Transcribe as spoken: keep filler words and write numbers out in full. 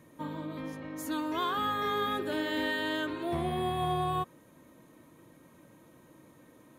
Surround them all.